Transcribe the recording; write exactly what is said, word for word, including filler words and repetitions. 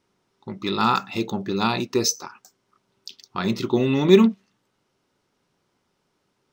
Compilar, recompilar e testar. Ó, entre com um número.